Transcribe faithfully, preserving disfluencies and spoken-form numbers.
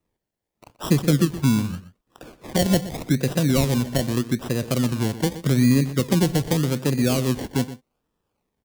sessenta e cinco. Forma de precipitação de água no estado líquido segue a forma de vapor proveniente da condensação do vapor de água existente